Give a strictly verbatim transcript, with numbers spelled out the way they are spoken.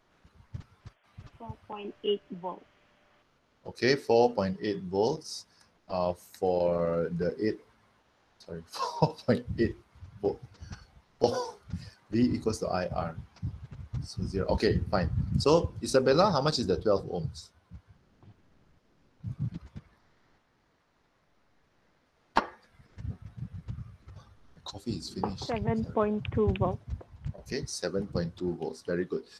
four point eight volts. Okay, four point eight volts uh, for the eight, sorry, four point eight volt. Oh, V equals to I R. So zero. Okay, fine. So Isabella, how much is the twelve ohms? Coffee is finished. seven point two volts. Okay, seven point two volts. Very good.